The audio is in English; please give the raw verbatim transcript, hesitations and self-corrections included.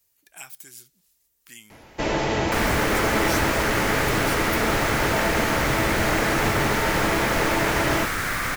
after being